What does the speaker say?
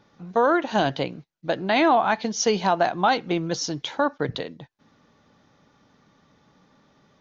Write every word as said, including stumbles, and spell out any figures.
bird hunting, but now I can see how that might be misinterpreted.